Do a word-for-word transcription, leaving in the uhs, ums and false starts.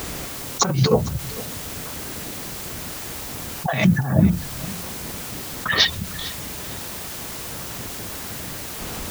紙と、はい、はい。